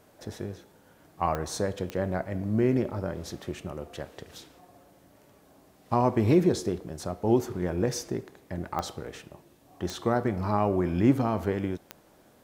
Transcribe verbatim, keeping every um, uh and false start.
our research agenda, and many other institutional objectives. Our behavior statements are both realistic and aspirational, describing how we live our values